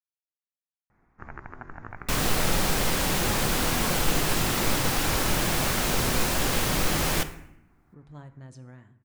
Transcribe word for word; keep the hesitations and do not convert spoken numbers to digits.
replied Mazarin.